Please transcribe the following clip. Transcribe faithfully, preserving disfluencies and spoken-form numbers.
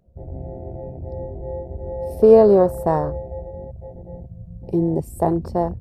Feel yourself in the center